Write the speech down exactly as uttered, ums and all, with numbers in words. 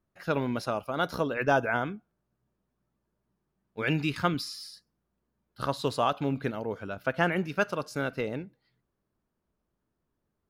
اكثر من مسار. فانا ادخل اعداد عام وعندي خمس تخصصات ممكن اروح لها. فكان عندي فتره سنتين